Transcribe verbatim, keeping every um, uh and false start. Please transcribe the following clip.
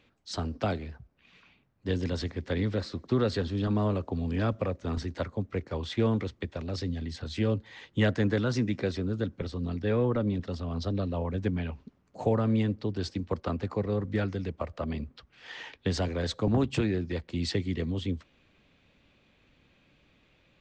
Santague. Desde la Secretaría de Infraestructura se hace un llamado a la comunidad para transitar con precaución, respetar la señalización y atender las indicaciones del personal de obra mientras avanzan las labores de mejoramiento de este importante corredor vial del departamento. Les agradezco mucho y desde aquí seguiremos informando.